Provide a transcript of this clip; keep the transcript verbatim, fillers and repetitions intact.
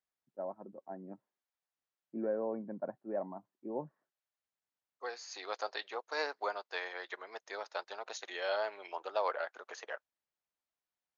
trabajar dos años y luego intentar estudiar más. ¿Y vos? Pues sí, bastante. Yo, pues, bueno, te, yo me he metido bastante en lo que sería en mi mundo laboral, creo que sería